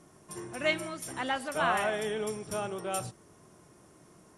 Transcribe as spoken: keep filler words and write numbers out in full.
Remus all'Azrael.